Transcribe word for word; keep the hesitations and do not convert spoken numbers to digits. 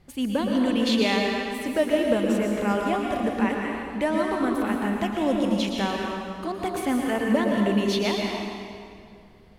Si Bank Indonesia sebagai bank sentral yang terdepan dalam pemanfaatan teknologi digital, Contact Center Bank Indonesia